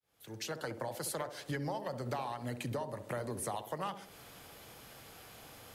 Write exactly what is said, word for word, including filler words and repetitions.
stručnjaka i profesora je mogla da da neki dobar predlog zakona.